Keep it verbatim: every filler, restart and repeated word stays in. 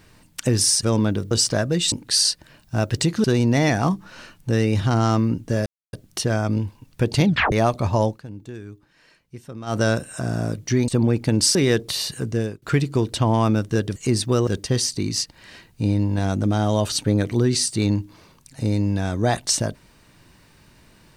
is development of established links, uh, particularly now the harm that um, potentially alcohol can do if a mother uh, drinks, and we can see it at the critical time of the as well as the testes in uh, the male offspring, at least in in uh, rats. That